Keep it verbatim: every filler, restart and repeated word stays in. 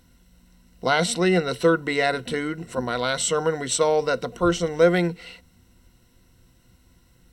Lastly, in the third beatitude from my last sermon, we saw that the person living